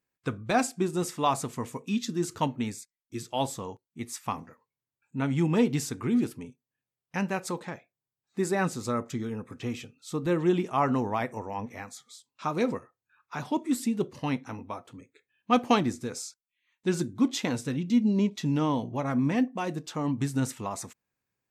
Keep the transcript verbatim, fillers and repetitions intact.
The best business philosopher for each of these companies is also its founder. Now, you may disagree with me, and that's okay. These answers are up to your interpretation, so there really are no right or wrong answers. However, I hope you see the point I'm about to make. My point is this. There's a good chance that you didn't need to know what I meant by the term business philosopher.